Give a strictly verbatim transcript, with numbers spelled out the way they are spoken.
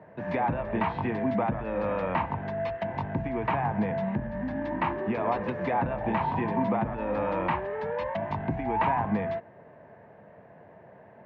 Got up and shit, we about to uh, see what's happening. Yo, I just got up and shit, we about to uh, see what's happening.